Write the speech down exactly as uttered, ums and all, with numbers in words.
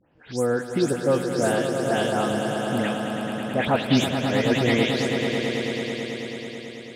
were two of the folks that, that um, you know, that helped keep